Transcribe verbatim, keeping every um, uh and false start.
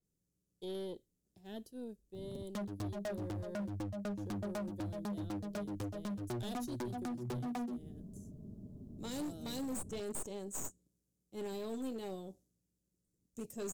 It had to have been either Sugar or Gone Down or Dance Dance. I actually think it was Dance Dance. Mine, uh, mine was Dance Dance, and I only know because